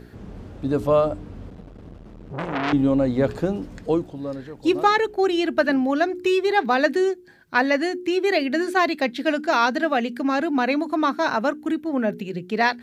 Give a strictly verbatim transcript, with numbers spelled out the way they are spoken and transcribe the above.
Bir defa milyona yakın oy kullanacak olan... இவ்வாறு கூறியிருப்பதன் மூலம் தீவிர வலது அல்லது தீவிர இடதுசாரி கட்சிகளுக்கு ஆதரவு அளிக்குமாறு மறைமுகமாக அவர் குறிப்பு உணர்த்தியிருக்கிறார்.